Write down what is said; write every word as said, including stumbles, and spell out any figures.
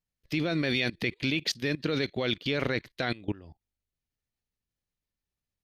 Se activan mediante clics dentro de cualquier rectángulo.